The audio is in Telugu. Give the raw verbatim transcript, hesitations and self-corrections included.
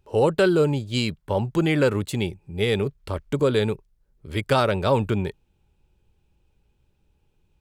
హోటల్లోని ఈ పంపు నీళ్ల రుచిని నేను తట్టుకోలేను, వికారంగా ఉంటుంది.